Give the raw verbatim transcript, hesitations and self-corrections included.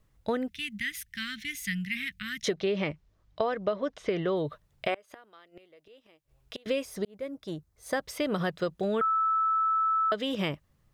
उनके दस काव्य संग्रह आ चुके हैं और बहुत से लोग ऐसा मानने लगे हैं कि वे स्वीडन की सबसे महत्वपूर्ण कवि हैं।